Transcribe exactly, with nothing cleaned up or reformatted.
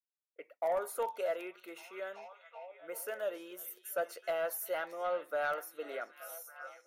It also carried Christian missionaries such as Samuel Wells Williams.